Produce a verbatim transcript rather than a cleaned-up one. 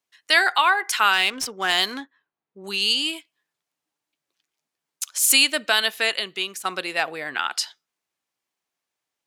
There are times when we see the benefit in being somebody that we are not.